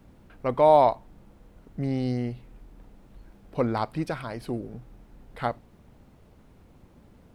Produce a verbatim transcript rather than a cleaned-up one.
แล้วก็มีผลลัพธ์ที่จะหายสูงครับ